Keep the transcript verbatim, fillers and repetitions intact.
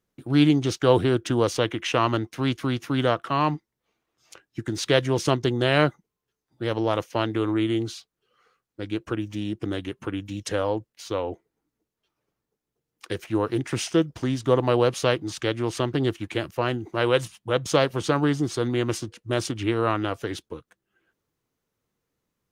reading, just go here to uh, psychic shaman three three three dot com. You can schedule something there. We have a lot of fun doing readings. They get pretty deep and they get pretty detailed. So if you're interested, please go to my website and schedule something. If you can't find my web website for some reason, send me a message, message here on uh, Facebook.